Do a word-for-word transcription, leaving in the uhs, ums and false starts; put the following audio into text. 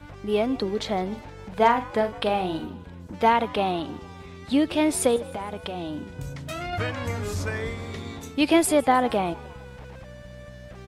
连读成 that again, that again. You can say that again. You can say that again.